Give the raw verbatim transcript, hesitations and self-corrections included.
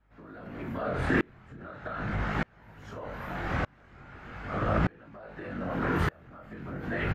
Walang iba si Jonathan. So, marami na bati, no? Happy birthday.